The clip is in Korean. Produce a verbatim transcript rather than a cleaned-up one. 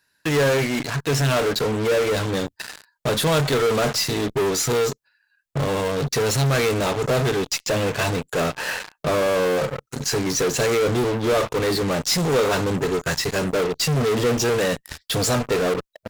이야기, 학교 생활을 좀 이야기하면, 어, 중학교를 마치고서, 어, 제가 사막에 있는 아부다비로 직장을 가니까, 어, 저기, 저, 자기가 미국 유학 보내주면 친구가 갔는데 그 같이 간다고, 친구는 일 년 전에 중삼 때 가고,